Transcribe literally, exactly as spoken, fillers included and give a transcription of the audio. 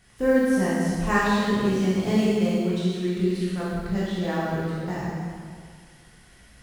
Third sense, passion is in anything which is reduced from potentiality to act.